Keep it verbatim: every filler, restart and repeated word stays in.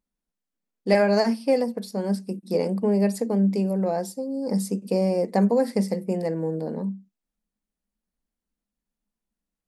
La verdad es que las personas que quieren comunicarse contigo lo hacen, así que tampoco es que es el fin del mundo, ¿no?